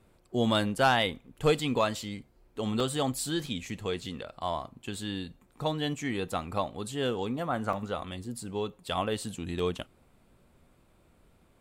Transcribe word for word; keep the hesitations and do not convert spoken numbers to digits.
我们在推进关系，我们都是用肢体去推进的啊，就是空间距离的掌控。我记得我应该蛮常讲，每次直播讲到类似主题都会讲。